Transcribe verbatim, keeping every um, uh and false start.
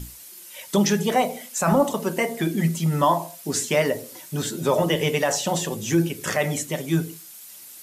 Donc je dirais, ça montre peut-être que ultimement, au ciel, nous aurons des révélations sur Dieu qui est très mystérieux.